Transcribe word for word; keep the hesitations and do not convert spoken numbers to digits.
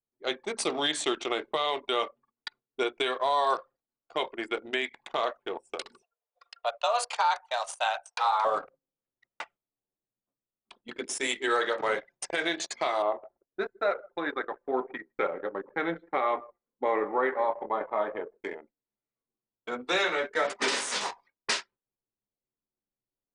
I did some research and I found uh, that there are companies that make cocktail sets. But those cocktail sets are... You can see here I got my ten inch tom. This set plays like a four-piece set. I got my ten inch tom mounted right off of my hi-hat stand. And then I've got this